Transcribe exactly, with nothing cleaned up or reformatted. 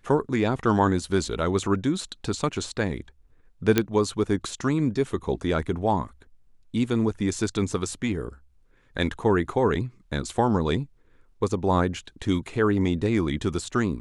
Shortly after Marna's visit, I was reduced to such a state that it was with extreme difficulty I could walk, even with the assistance of a spear, and Kory Kory, as formerly, was obliged to carry me daily to the stream.